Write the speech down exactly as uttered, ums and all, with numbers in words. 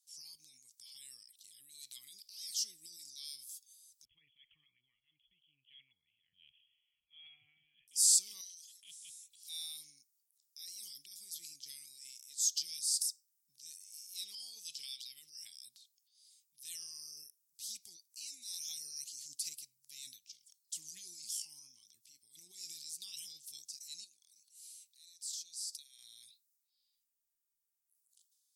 problem with the hierarchy. I really don't. And I actually really love the place I currently work. I'm speaking generally here. Uh, so, um, I, you know, I'm definitely speaking generally. It's just, the, in all the jobs I've ever had, there are people in that hierarchy who take advantage of it to really harm other people in a way that is not helpful to anyone. And it's just, uh,